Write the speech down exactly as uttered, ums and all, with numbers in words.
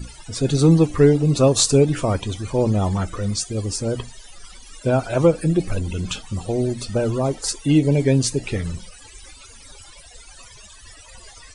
The citizens have proved themselves sturdy fighters before now, my prince, the other said. They are ever independent, and hold to their rights even against the king.